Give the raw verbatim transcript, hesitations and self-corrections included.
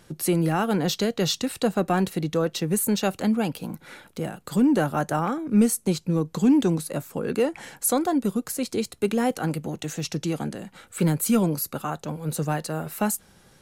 Seit zehn Jahren erstellt der Stifterverband für die deutsche Wissenschaft ein Ranking. Der Gründerradar misst nicht nur Gründungserfolge, sondern berücksichtigt Begleitangebote für Studierende, Finanzierungsberatung und so weiter. Fast